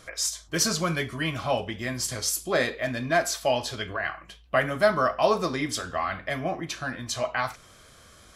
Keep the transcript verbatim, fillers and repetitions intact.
This is when the green hull begins to split and the nuts fall to the ground. By November, all of the leaves are gone and won't return until after